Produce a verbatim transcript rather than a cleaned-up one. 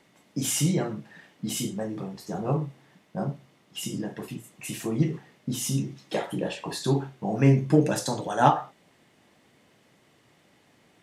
Ici, hein, ici, le manubrium sternum, hein, ici l'apophyse xiphoïde, ici les cartilages costaux. On met une pompe à cet endroit-là.